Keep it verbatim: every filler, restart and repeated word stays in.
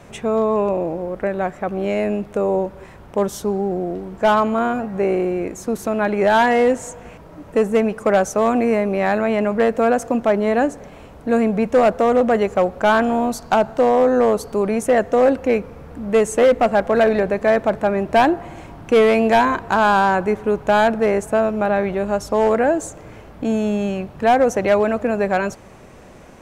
Mucho relajamiento por su gama de sus tonalidades. Desde mi corazón y de mi alma y en nombre de todas las compañeras, los invito a todos los vallecaucanos, a todos los turistas y a todo el que desee pasar por la biblioteca departamental, que venga a disfrutar de estas maravillosas obras y claro, sería bueno que nos dejaran